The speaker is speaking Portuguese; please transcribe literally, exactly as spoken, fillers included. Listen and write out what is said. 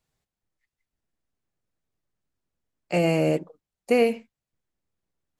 É T.